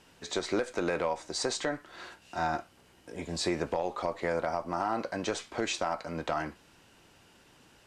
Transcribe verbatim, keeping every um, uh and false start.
Just lift the lid off the cistern. Uh, you can see the ball cock here that I have in my hand, and just push that in the down.